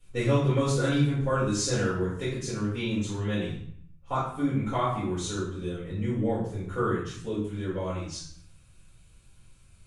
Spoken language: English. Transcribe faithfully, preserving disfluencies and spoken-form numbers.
They held the most uneven part of the center, where thickets and ravines were many. Hot food and coffee were served to them, and new warmth and courage flowed through their bodies.